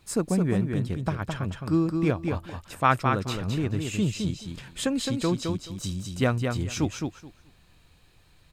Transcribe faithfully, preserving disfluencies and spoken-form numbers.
色官员并且大唱歌调啊，发出了强烈的讯息，升息周期即将结束。